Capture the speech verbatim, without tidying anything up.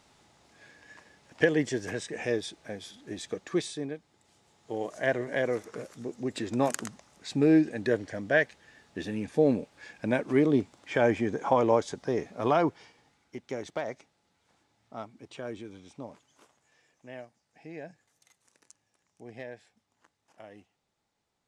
The petallage has, has, has, has got twists in it, or out of, out of uh, which is not smooth and doesn't come back. There's an informal, and that really shows you that highlights it there. Although it goes back, um, it shows you that it's not. Now here we have a